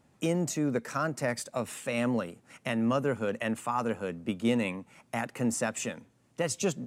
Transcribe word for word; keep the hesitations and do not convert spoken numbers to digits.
into the context of family and motherhood and fatherhood beginning at conception. That's just